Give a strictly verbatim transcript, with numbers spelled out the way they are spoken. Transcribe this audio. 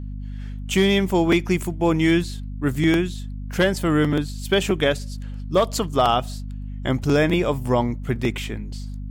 Tune in for weekly football news, reviews, transfer rumours, special guests, lots of laughs, and plenty of wrong predictions.